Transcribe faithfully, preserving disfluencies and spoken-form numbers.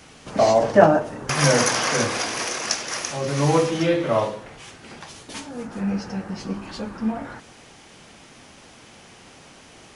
Ja. Oder nur die drauf? Du hast den Schlick schon gemacht.